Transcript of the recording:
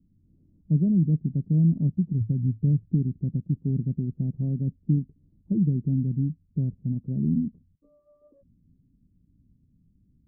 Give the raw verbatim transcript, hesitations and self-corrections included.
A zenei beciteken a Tikrosz Együttes Körüttpataki forgatósát hallgatjuk, ha idejük engedi, tartsanak velünk.